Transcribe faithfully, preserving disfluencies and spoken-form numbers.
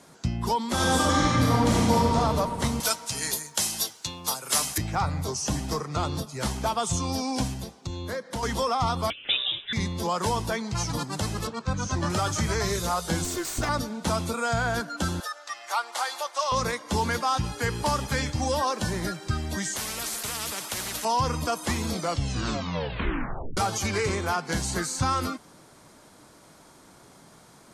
Come volava fin da te, arrampicando sui tornanti andava su e poi volava a ruota in giù sulla gilera del sessantatré. Canta il motore come batte forte il cuore qui sulla strada che mi porta fin da te. La gilera del sessanta